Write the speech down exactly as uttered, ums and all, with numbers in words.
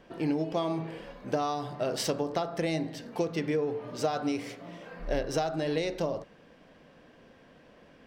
In upam, da se bo ta trend, kot je bil zadnjih, zadnje leto,